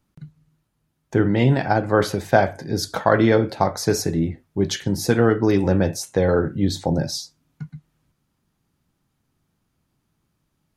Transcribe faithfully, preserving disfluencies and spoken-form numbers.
Their main adverse effect is cardiotoxicity, which considerably limits their usefulness.